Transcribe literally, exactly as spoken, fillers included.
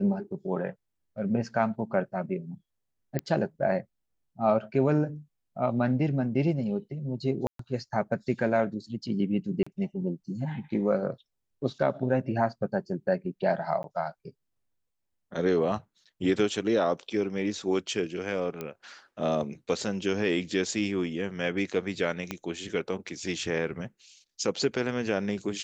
महत्वपूर्ण है और मैं इस काम को करता भी हूँ। अच्छा लगता है। और केवल अ, मंदिर मंदिर ही नहीं होते, मुझे वहाँ की स्थापत्य कला और दूसरी चीजें भी तो देखने को मिलती हैं कि वह उसका पूरा इतिहास पता चलता है कि क्या रहा होगा आगे। अरे वाह, ये तो चलिए आपकी और मेरी सोच जो है और अम, पसंद जो है एक जैसी ही हुई है। मैं भी कभी जाने की कोशिश करता हूँ किसी शहर में। सबसे पहले मैं जानने की कोशिश